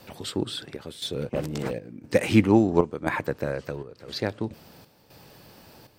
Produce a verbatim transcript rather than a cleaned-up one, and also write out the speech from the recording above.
الخصوص يخص يعني تأهيله وربما حتى توسيعته.